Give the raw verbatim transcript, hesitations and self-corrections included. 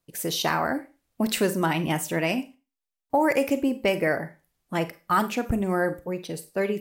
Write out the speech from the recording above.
takes a shower, which was mine yesterday. Or it could be bigger, like entrepreneur reaches thirty